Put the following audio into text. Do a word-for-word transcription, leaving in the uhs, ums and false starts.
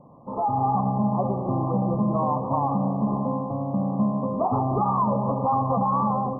I believe within your heart. Let us rise to compromise.